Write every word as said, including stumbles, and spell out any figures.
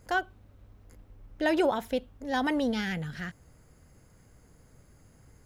ก็แล้วอยู่ออฟฟิศแล้วมันมีงานเหรอคะ